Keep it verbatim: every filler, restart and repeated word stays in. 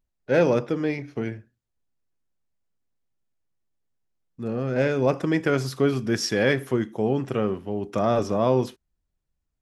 É, lá também foi. Não, é, lá também teve essas coisas, o D C E foi contra voltar às aulas.